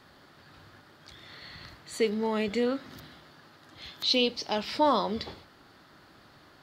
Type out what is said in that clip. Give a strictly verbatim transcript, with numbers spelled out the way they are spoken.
Sigmoidal shapes are formed